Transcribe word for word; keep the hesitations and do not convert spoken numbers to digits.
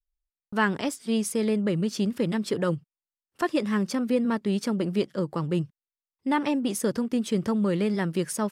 Vàng ét gi xê lên bảy mươi chín phẩy năm triệu đồng. Phát hiện hàng trăm viên ma túy trong bệnh viện ở Quảng Bình. Nam em bị Sở Thông tin Truyền thông mời lên làm việc sau